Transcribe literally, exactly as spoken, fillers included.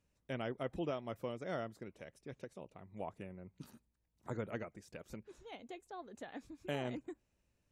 And I, I pulled out my phone. I was like, all right, I'm just going to text. Yeah, I text all the time. Walk in and I got I got these steps. And yeah, text all the time. And